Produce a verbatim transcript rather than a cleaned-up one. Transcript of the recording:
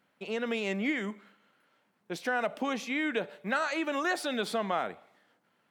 The enemy in you is trying to push you to not even listen to somebody.